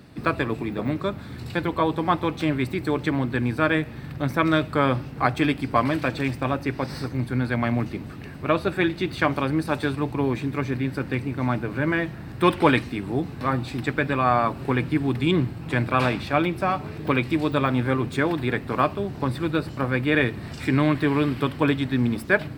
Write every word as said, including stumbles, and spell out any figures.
Locului de muncă, pentru că automat orice investiție, orice modernizare înseamnă că acel echipament, acea instalație poate să funcționeze mai mult timp. Vreau să felicit și am transmis acest lucru și într-o ședință tehnică mai devreme, tot colectivul, și începe de la colectivul din Centrala Ișalnița, colectivul de la nivelul C E U, directoratul, Consiliul de Supraveghere și, în ultimul rând, tot colegii din minister.